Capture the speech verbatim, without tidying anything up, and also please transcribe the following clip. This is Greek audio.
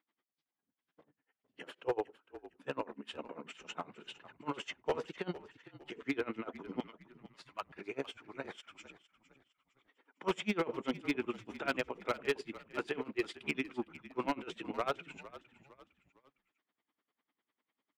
Γι' αυτό δεν όρμησαν μόνο στους άνδρες, μόνο σηκώθηκαν και πήγαν να δουν στις μακριές ουρές τους. Πώς γύρω από τον Κύριο τους που φτάνει από τραπέζι μαζεύονται οι σκύλοι του κουνώντας την ουρά τους.